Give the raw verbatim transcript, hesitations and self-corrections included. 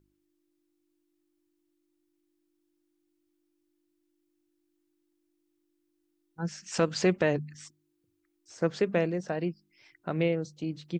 हाँ, सबसे पहले सबसे पहले सारी हमें उस चीज की